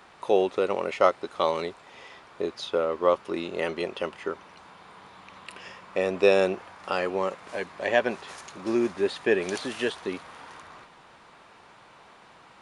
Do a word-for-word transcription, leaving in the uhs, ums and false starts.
cold, so I don't want to shock the colony. It's uh, roughly ambient temperature. And then I want, I, I haven't glued this fitting. This is just the